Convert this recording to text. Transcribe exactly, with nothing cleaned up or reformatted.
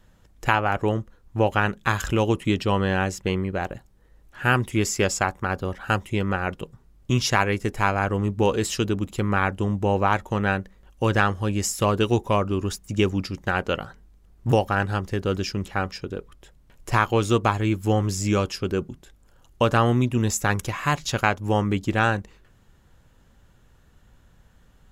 تورم واقعا اخلاق رو توی جامعه از بین میبره، هم توی سیاستمدار هم توی مردم. این شرایط تورمی باعث شده بود که مردم باور کنن آدم‌های صادق و کار درست دیگه وجود ندارن. واقعا هم تعدادشون کم شده بود. تقاضا برای وام زیاد شده بود. آدم‌ها میدونستن که هر چقدر وام بگیرن